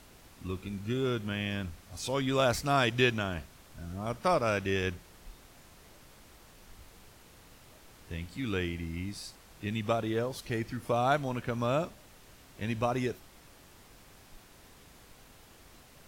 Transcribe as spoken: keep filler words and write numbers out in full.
Looking good, man. I saw you last night, didn't I? I thought I did. Thank you, ladies. Anybody else, K through five, want to come up? Anybody at